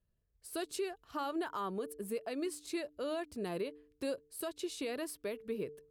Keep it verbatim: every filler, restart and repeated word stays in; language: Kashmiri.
سۄ چھِ ہاونہٕ آمٕژ زِ أمِس چھِ ٲٹھ نَرِ تہٕ سۄ چھِ شیرَس پٮ۪ٹھ بِہِتھ۔